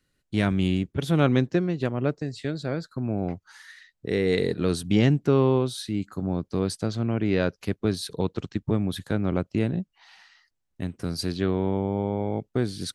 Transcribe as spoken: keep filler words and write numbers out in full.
Y a mí personalmente me llama la atención, ¿sabes? Como eh, los vientos y como toda esta sonoridad que pues otro tipo de música no la tiene. Entonces yo pues